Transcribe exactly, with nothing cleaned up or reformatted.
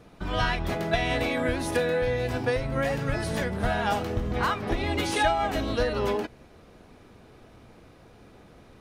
Like a Betty Rooster in a big red rooster crowd. I'm puny, short, and little.